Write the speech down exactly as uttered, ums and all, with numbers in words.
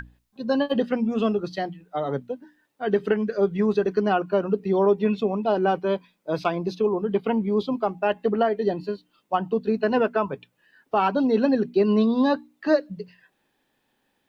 തന്നെ different views ഉണ്ട് Christianity അകത്ത്. ഡിഫറെന്റ് വ്യൂസ് എടുക്കുന്ന ആൾക്കാരുണ്ട്, തിയോളജിയൻസും ഉണ്ട്, അല്ലാത്ത സയന്റിസ്റ്റുകളും ഉണ്ട്. ഡിഫറെന്റ് വ്യൂസും കമ്പാറ്റബിൾ ആയിട്ട് ജെനസിസ് വൺ ടു ത്രീ തന്നെ വെക്കാൻ പറ്റും. അപ്പൊ അത് നിലനിൽക്കെ നിങ്ങൾക്ക്